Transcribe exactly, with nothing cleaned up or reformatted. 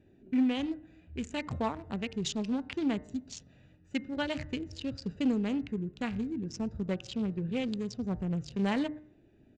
humaine et s'accroît avec les changements climatiques. C'est pour alerter sur ce phénomène que le C A R I, le Centre d'action et de réalisations internationales,